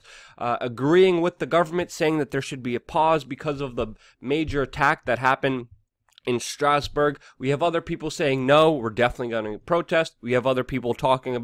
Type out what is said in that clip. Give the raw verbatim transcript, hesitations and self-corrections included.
uh, agreeing with the government, saying that there should be a pause because of the major attack that happened in Strasbourg. We have other people saying, no, we're definitely going to protest. We have other people talking about